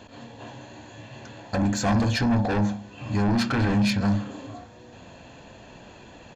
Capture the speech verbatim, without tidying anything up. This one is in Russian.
Александр Чумаков, девушка-женщина.